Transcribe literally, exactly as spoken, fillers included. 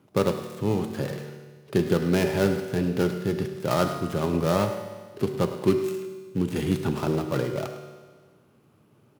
پر افسوس ہے کہ جب میں ہیلتھ سینٹر سے ڈسچارج ہو جاؤں گا تو سب کچھ مجھے ہی سنبھالنا پڑے گا۔